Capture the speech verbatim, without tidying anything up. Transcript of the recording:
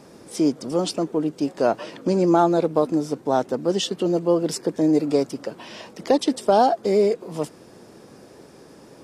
външна политика, минимална работна заплата, бъдещето на българската енергетика. Така че това е в